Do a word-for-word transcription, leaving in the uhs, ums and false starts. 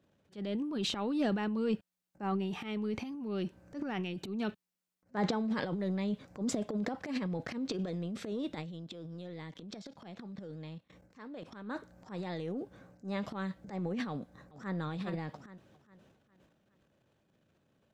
cho đến mười sáu giờ ba mươi vào ngày hai mươi tháng mười, tức là ngày Chủ nhật. Và trong hoạt động lần này cũng sẽ cung cấp các hạng mục khám chữa bệnh miễn phí tại hiện trường như là kiểm tra sức khỏe thông thường nè, khám về khoa mắt, khoa da liễu, nha khoa, tai mũi họng, khoa nội hay là khoa